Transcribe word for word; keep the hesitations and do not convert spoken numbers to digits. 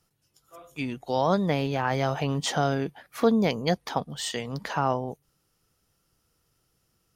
如果你也有興趣，歡迎一同選購